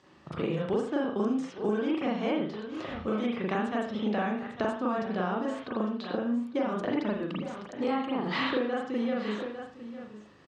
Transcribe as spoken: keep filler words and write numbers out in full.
Verena Busse und Ulrike Held. Ulrike, ganz herzlichen Dank, dass du heute da bist und ähm, ja, uns ein Interview gibst. Ja, gerne. Schön, dass du hier bist.